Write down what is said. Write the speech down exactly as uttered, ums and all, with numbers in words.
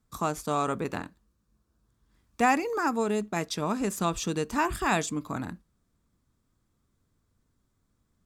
خواسته ها رو بدن. در این موارد بچه ها حساب شده تر خرج میکنن.